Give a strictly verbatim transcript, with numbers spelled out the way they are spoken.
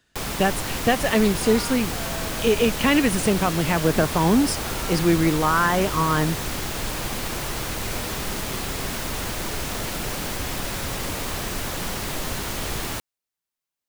That's, that's, I mean, seriously, it, it kind of is the same problem we have with our phones, is we rely on